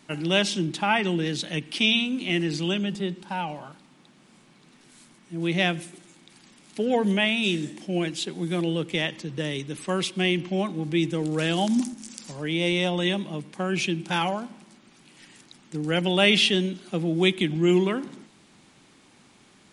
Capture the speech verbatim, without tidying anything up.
The lesson title is A King and His Limited Power. And we have four main points that we're going to look at today. The first main point will be the realm, R E A L M, of Persian power. The revelation of a wicked ruler.